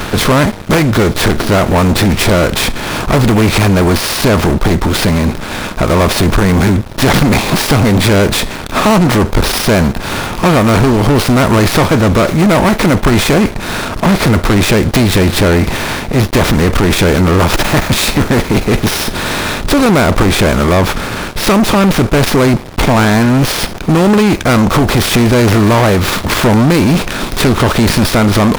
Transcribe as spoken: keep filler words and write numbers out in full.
That's right, they good took that one to church. Over the weekend there was several people singing at the Love Supreme who definitely sung in church. one hundred percent. I don't know who will horse in that race either, but you know, I can appreciate, I can appreciate D J Cherry is definitely appreciating the love there. She really is. Talking about appreciating the love, sometimes the best laid plans, normally um, Cool Kiss Tuesday is live from me, two o'clock Eastern Standard Time,